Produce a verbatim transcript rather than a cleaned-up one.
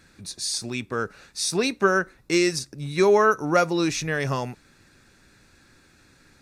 Sleeper. Sleeper is your revolutionary home.